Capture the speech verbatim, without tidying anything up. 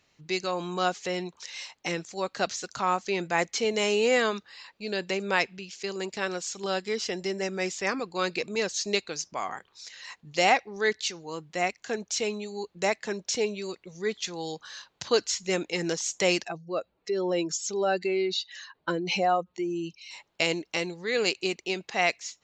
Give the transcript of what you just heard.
big old muffin and four cups of coffee, and by ten A M, you know, they might be feeling kinda sluggish, and then they may say, "Imma go and get me a Snickers bar." That ritual, that continual that continued ritual puts them in a state of what? Feeling sluggish, unhealthy, and and really it impacts